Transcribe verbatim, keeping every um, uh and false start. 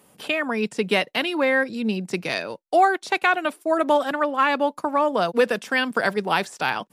Camry to get anywhere you need to go. Or check out an affordable and reliable Corolla with a trim for every lifestyle.